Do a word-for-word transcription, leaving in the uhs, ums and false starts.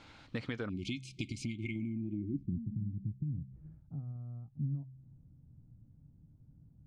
Nech mi to jenom říct, ty si mi... No...